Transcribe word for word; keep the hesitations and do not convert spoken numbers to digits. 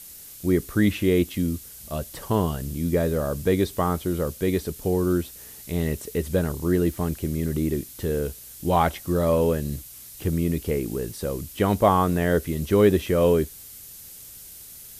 We appreciate you a ton. You guys are our biggest sponsors, our biggest supporters, and it's it's been a really fun community to, to watch grow and communicate with. So jump on there if you enjoy the show. If